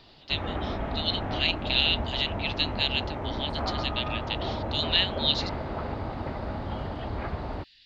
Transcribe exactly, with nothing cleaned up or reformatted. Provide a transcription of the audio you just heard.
तो मतलब भाई क्या भजन कीर्तन कर रहे थे, बहुत अच्छे से कर रहे थे। तो मैं मौसी